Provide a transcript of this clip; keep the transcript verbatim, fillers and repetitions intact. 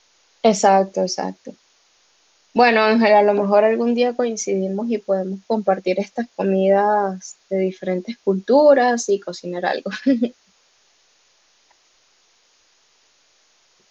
Exacto, exacto. Bueno, Ángela, a lo mejor algún día coincidimos y podemos compartir estas comidas de diferentes culturas y cocinar algo.